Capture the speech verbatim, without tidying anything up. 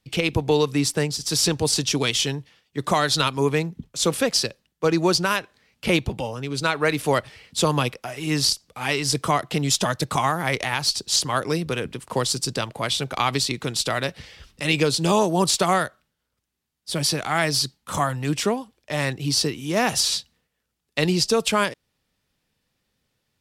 capable of these things. It's a simple situation. Your car's not moving, so fix it. But he was not capable, and he was not ready for it. So I'm like, is is the car, can you start the car? I asked smartly, but it, of course it's a dumb question. Obviously you couldn't start it. And he goes, no, it won't start. So I said, all right, is the car neutral? And he said, yes. And he's still trying.